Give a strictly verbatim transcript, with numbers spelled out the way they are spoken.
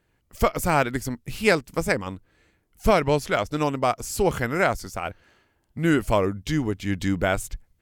för, så här liksom helt, vad säger man? Förbehållslös, när någon är bara så generös och så här, nu Faro, do what you do best.